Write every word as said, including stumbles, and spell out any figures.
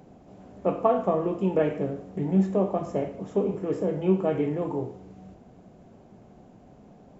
Apart from looking brighter, the new store concept also includes a new Guardian logo.